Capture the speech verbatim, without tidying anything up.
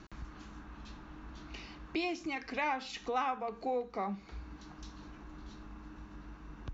песня crash клава кока